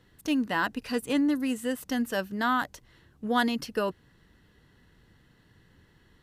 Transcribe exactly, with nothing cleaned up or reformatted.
that because in the resistance of not wanting to go